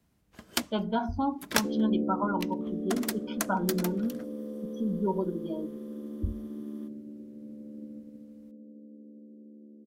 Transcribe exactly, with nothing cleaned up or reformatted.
Cette version contient les paroles en portugais écrites par lui-même, Silvio Rodrigues.